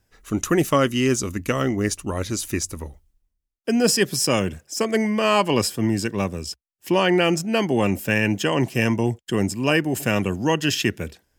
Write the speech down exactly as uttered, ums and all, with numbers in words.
from twenty-five years of the Going West Writers' Festival. In this episode, something marvellous for music lovers. Flying Nun's number one fan, Joan Campbell, joins label founder Roger Shepherd